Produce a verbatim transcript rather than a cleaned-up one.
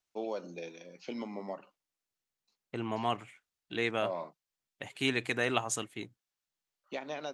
هو ال- فيلم الممر. الممر ليه بقى؟ اه احكي لي كده ايه اللي حصل فيه. يعني انا